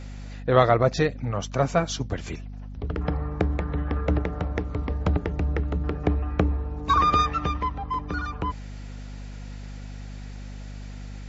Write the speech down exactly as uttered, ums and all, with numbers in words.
Eva Galvache nos traza su perfil.